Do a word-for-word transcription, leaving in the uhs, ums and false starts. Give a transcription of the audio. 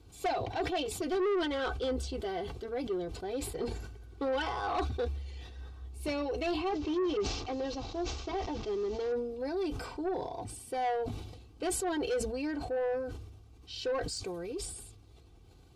So, okay, so then we went out into the, the regular place, and, wow. So they had these, and there's a whole set of them, and they're really cool. So this one is Weird Horror Short Stories.